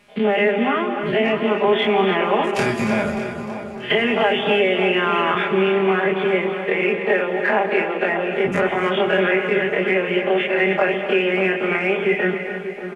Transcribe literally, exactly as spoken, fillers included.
Με ρεύμα, δεν έχουμε πόσιμο νερό. Δεν υπάρχει έννοια μήνυμαρκές, περίπτερο, κάτι εδώ πέρα. Και προφανώς όταν βρίσκεται τελείως δεν υπάρχει και η έννοια του να έχετε.